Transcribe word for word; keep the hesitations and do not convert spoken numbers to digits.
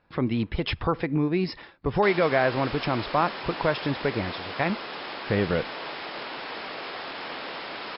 from the Pitch Perfect movies. Before you go, guys, I want to put you on the spot. Quick questions, quick answers, okay? Favorite.